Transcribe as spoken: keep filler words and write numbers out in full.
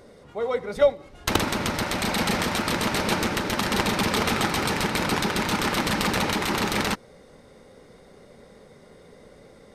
Fuego y creación.